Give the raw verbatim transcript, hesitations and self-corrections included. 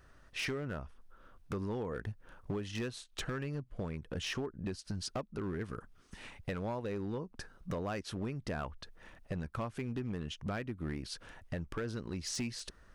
Sure enough, the Lord was just turning a point a short distance up the river, and while they looked, the lights winked out, and the coughing diminished by degrees, and presently ceased